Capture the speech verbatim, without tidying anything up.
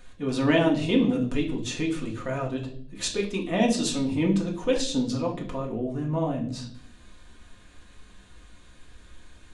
It was around him that the people chiefly crowded, expecting answers from him to the questions that occupied all their minds.